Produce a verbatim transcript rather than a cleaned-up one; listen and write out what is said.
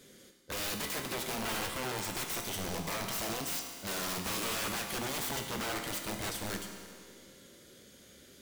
Uh, ik heb dus dan uh, gewoon over dit, dat is wel buitenvallend. Uh, wij kennen heel veel medewerkers, dat net vanuit